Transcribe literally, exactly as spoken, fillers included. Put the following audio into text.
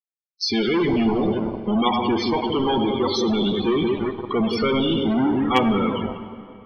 Ces réunions ont marqué fortement des personnalités comme Fanny Lou Hamer.